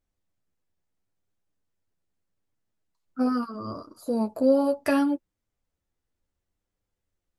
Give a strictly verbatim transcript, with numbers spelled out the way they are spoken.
呃，火锅干